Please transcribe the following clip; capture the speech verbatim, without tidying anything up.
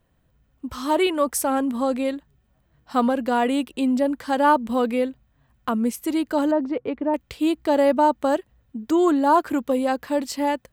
भारी नोकसान भऽ गेल। हमर गाड़ीक इंजन खराब भऽ गेल आ मिस्त्री कहलक जे एकरा ठीक करयबा पर दू लाख रुपैया खर्च होयत।